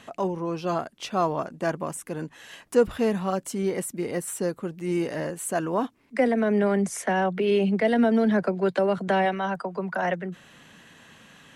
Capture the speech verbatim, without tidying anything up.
او روژا چاوا درباس کرن. تب خیر هاتی اس بی اس کردی سلوى. قال ممنون ساقبي قال ممنون هكا قوتا وقت ضايع ما هكا قوم كعرب